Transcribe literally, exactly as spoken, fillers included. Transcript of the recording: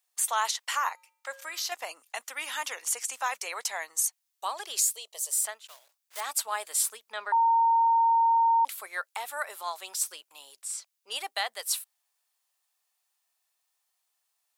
slash pack for free shipping and three sixty-five day returns. Quality sleep is essential. That's why the Sleep Number for your ever-evolving sleep needs. Need a bed that's